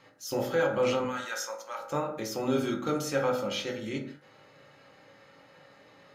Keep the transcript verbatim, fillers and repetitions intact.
Son frère Benjamin Hyacinthe Martin et son neveu Comme Séraphin Cherrier